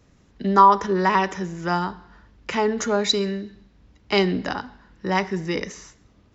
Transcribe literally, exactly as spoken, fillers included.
not let the contraction end like this.